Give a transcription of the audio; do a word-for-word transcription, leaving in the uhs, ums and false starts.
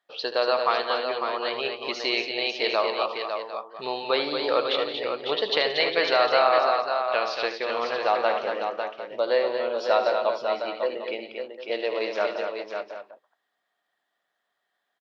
सबसे ज्यादा फाइनल जो उन्होंने ही किसी एक ने ही खेला होगा, मुंबई और चेन्नई। मुझे चेन्नई पे ज्यादा ट्रस्ट है कि उन्होंने ज्यादा खेला, भले उन्होंने ज्यादा कप नहीं जीते लेकिन खेले वही ज्यादा।